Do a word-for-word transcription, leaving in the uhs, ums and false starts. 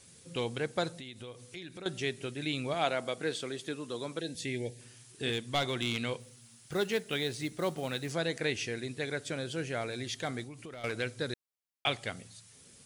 ottobre è partito il progetto di lingua araba presso l'Istituto Comprensivo eh, Bagolino, progetto che si propone di fare crescere l'integrazione sociale e gli scambi culturali del territorio alcamese.